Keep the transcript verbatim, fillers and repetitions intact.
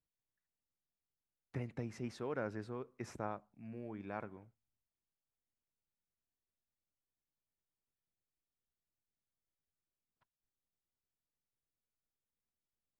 treinta y seis horas, eso está muy largo.